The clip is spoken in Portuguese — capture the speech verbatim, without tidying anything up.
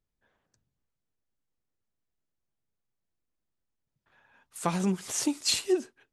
Faz muito sentido.